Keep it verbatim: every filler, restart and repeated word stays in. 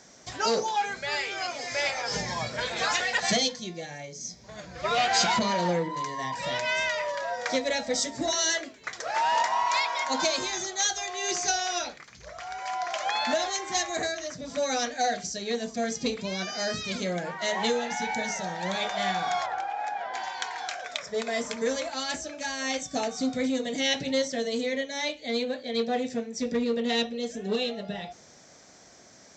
No water. You may, you may have water. Thank you guys. Shaquan alerted me to that fact. Give it up for Shaquan. Okay, here's another new song. No one's ever heard this before on Earth, so you're the first people on Earth to hear a new M C Chris song right now. It's made by some really awesome guys called Superhuman Happiness. Are they here tonight? Anybody, anybody from Superhuman Happiness? And way in the back.